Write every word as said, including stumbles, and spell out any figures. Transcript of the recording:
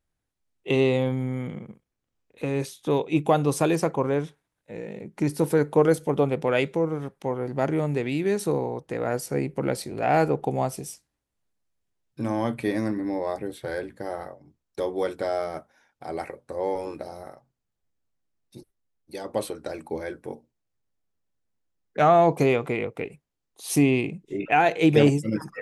Em, esto, y cuando sales a correr, eh, Christopher, ¿corres por dónde? ¿Por ahí, por, por el barrio donde vives o te vas ahí por la ciudad o cómo haces? No, aquí en el mismo barrio, cerca, dos vueltas a la rotonda, y ya para soltar el cuerpo. Ah, ok, ok, ok. Sí. Y Ah, y me qué dijiste, bueno.